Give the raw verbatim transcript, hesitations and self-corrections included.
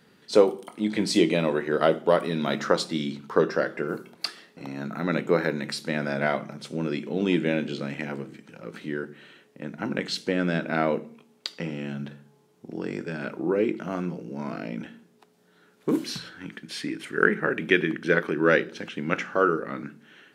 So you can see again over here, I've brought in my trusty protractor, and I'm going to go ahead and expand that out. That's one of the only advantages I have of, of here. And I'm going to expand that out and lay that right on the line. Oops, you can see it's very hard to get it exactly right. It's actually much harder on